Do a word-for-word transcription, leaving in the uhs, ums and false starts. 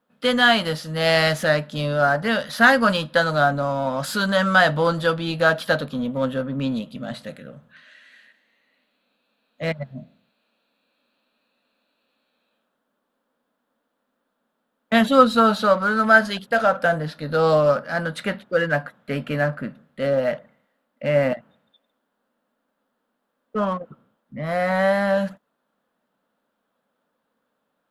てないですね、最近は。で、最後に行ったのが、あの、数年前、ボンジョビが来た時にボンジョビ見に行きましたけど。ええ、え、そうそうそう、ブルーノ・マーズ行きたかったんですけど、あの、チケット取れなくて行けなくって、ええ、そう、ねえ、